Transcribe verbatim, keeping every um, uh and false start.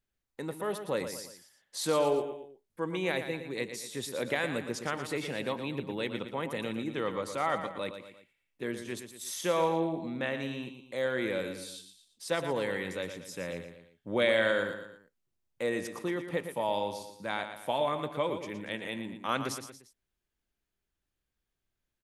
in the first place. So for me, I think it's just, again, like this conversation, I don't mean to belabor the point. I know neither of us are, but like there's just so many areas, several areas, I should say, where it is clear pitfalls that fall on the coach and, and, and on